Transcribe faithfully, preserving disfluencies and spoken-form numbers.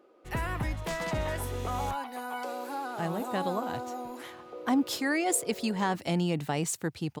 I like that a lot. I'm curious if you have any advice for people